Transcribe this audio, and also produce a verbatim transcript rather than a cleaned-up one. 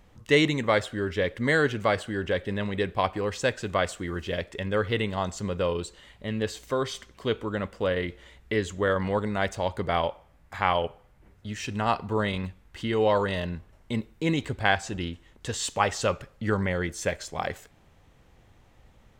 dating advice we reject, marriage advice we reject, and then we did popular sex advice we reject, and they're hitting on some of those. And this first clip we're going to play is where Morgan and I talk about how you should not bring P O R N in any capacity to spice up your married sex life.